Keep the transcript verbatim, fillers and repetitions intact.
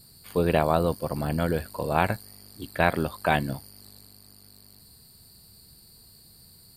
Fue grabado por Manolo Escobar y Carlos Cano.